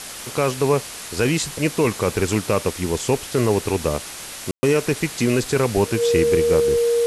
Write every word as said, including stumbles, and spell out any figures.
каждого зависит не только от результатов его собственного труда, но и от эффективности работы всей бригады.